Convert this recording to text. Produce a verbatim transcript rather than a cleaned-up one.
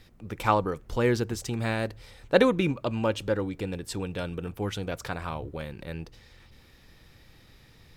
the caliber of players that this team had, that it would be a much better weekend than a two and done. But unfortunately, that's kind of how it went. And